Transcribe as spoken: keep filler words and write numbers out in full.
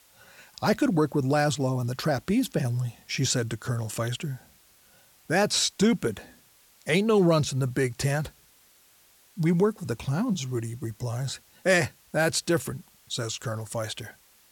"I could work with Laszlo and the Trapeze family," she said to Colonel Feister. "That's stupid. Ain't no runts in the big tent." "We work with the clowns," Rudy replies. "Eh, that's different," says Colonel Feister.